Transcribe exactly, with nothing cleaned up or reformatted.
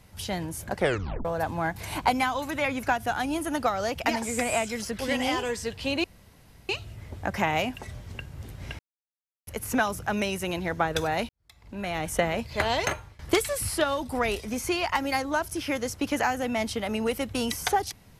options. Okay, roll it up more. And now over there you've got the onions and the garlic, and yes. then you're going to add your zucchini. We're going to add our zucchini. Okay. It smells amazing in here, by the way, may I say. Okay. This is so great. You see, I mean, I love to hear this because, as I mentioned, I mean, with it being such